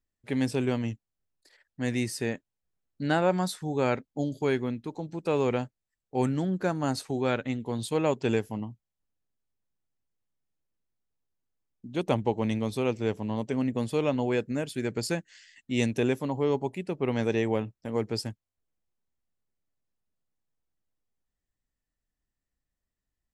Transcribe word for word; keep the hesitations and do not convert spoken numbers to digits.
¿Qué me salió a mí? Me dice, nada más jugar un juego en tu computadora o nunca más jugar en consola o teléfono. Yo tampoco, ni en consola o teléfono. No tengo ni consola, no voy a tener, soy de P C. Y en teléfono juego poquito, pero me daría igual. Tengo el P C.